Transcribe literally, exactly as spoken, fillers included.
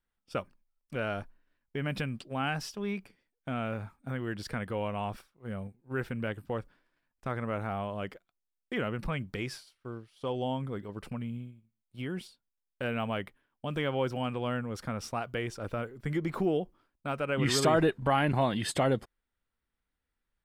So, uh, we mentioned last week, uh, I think we were just kind of going off, you know, riffing back and forth, talking about how, like, you know, I've been playing bass for so long, like over twenty years. And I'm like, one thing I've always wanted to learn was kind of slap bass. I thought, I think it'd be cool. Not that I would you really... started, Brian, hold on, you started